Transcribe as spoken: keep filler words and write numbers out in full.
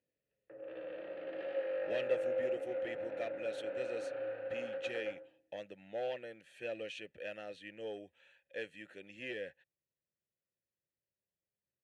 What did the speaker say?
Wonderful, beautiful people, God bless you. This is P J on the Morning Fellowship, and as you know, if you can hear,